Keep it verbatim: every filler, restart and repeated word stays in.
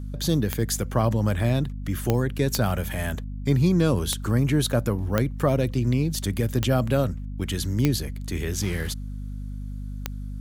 steps in to fix the problem at hand before it gets out of hand. And he knows Grainger's got the right product he needs to get the job done, which is music to his ears.